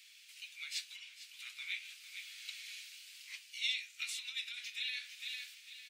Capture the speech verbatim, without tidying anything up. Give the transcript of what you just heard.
um pouco mais cru o tratamento também. E a sonoridade dele é, dele é, dele é